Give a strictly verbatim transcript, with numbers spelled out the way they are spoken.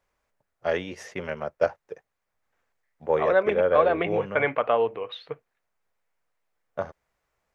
Ahí sí me mataste. Voy ahora a tirar mismo, ahora mismo están empatados dos.